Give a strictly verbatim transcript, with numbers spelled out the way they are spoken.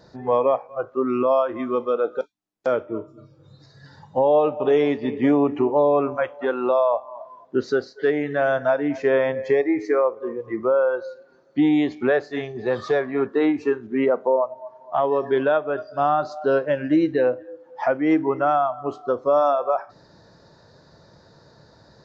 Warahmatullahi wabarakatuh. All praise is due to Almighty Allah, the sustainer, nourisher and cherisher of the universe. Peace, blessings and salutations be upon our beloved Master and Leader, Habibuna Mustafa Rahman.